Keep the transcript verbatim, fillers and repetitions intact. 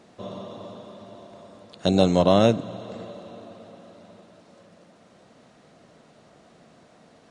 أن المراد